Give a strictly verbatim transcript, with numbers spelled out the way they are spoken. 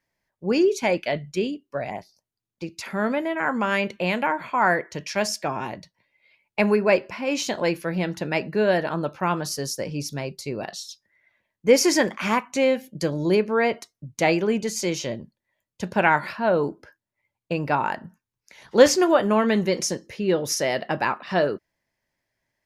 We take a deep breath, determine in our mind and our heart to trust God, and we wait patiently for him to make good on the promises that he's made to us. This is an active, deliberate, daily decision to put our hope in God. Listen to what Norman Vincent Peale said about hope.